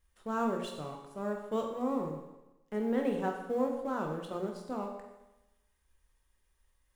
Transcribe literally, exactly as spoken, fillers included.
Flower stalks are a foot long, and many have four flowers on a stalk.